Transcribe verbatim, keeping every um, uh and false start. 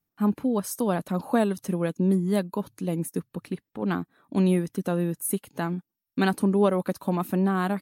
Han påstår att han själv tror att Mia gått längst upp på klipporna och njutit av utsikten, men att hon då råkat komma för nära